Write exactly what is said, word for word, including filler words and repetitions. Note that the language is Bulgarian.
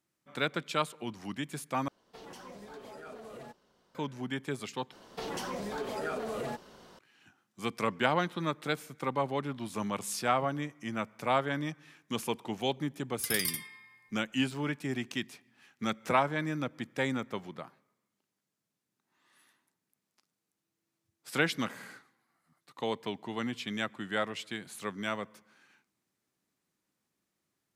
Трета част от водите стана от водите, защото затръбяването на третата тръба води до замърсяване и натравяне на сладководните басейни, на изворите и реките, натравяне на питейната вода. Срещнах такова тълкуване, че някои вярващи сравняват